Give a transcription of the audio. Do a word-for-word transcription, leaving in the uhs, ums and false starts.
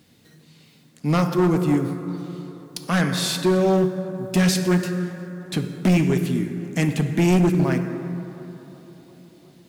I'm not through with you. I am still desperate to be with you and to be with my